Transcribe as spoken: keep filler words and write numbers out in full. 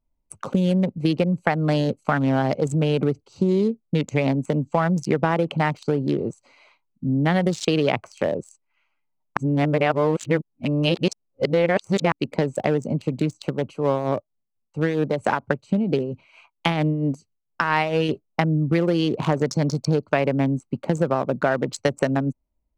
clean, vegan-friendly formula is made with key nutrients and forms your body can actually use. None of the shady extras. Because I was introduced to Ritual through this opportunity, and I am really hesitant to take vitamins because of all the garbage that's in them.